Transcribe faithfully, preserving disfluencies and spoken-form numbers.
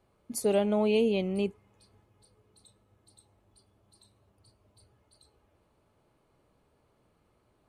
சுரநோயை எண்ணித்